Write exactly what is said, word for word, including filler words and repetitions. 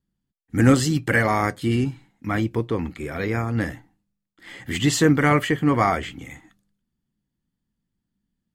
Mnozí preláti mají potomky, ale já ne. Vždy jsem bral všechno vážně.